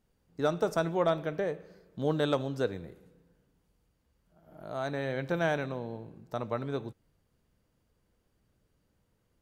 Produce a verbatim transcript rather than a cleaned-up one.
ఇదంతా చనిపోవడానికంటే మూడు నెలల ముందు జరిగినాయి. ఆయన వెంటనే ఆయనను తన బండి మీద